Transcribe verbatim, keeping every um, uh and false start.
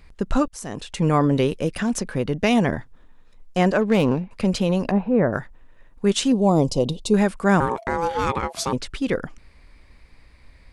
The Pope sent to Normandy a consecrated banner, and a ring containing a hair, which he warranted to have grown on the head of Saint Peter.